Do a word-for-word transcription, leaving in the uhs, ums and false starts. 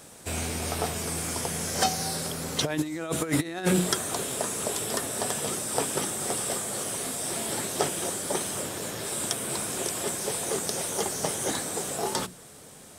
Tightening it up again.